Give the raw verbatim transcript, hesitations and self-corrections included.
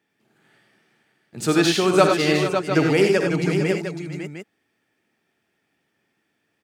And so this shows up in the way that we admit